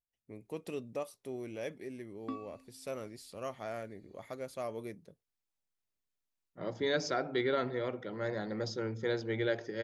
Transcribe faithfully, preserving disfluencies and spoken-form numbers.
من كتر الضغط والعبء اللي بيبقوا في السنة دي الصراحة، يعني بيبقى حاجة صعبة جدا. أو في ناس ساعات بيجيلها انهيار كمان، يعني مثلا في ناس بيجيلها اكتئاب